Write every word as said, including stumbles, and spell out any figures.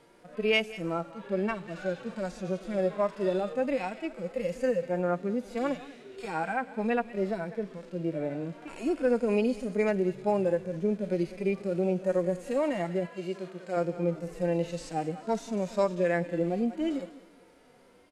a Trieste, ma a tutto il NAPA, cioè a tutta l'associazione dei porti dell'Alto Adriatico, e Trieste deve prendere una posizione chiara, come l'ha presa anche il porto di Ravenna. Io credo che un ministro, prima di rispondere per giunta per iscritto ad un'interrogazione, abbia acquisito tutta la documentazione necessaria. Possono sorgere anche dei malintesi,